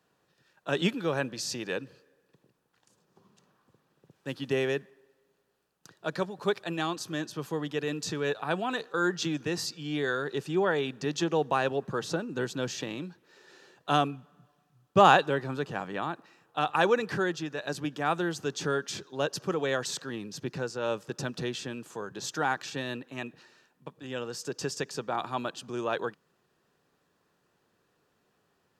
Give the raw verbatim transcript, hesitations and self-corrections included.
Uh, you can go ahead and be seated. Thank you, David. A couple quick announcements before we get into it. I want to urge you this year, if you are a digital Bible person, there's no shame. Um, but there comes a caveat. Uh, I would encourage you that as we gather as the church, let's put away our screens because of the temptation for distraction and, you know, the statistics about how much blue light we're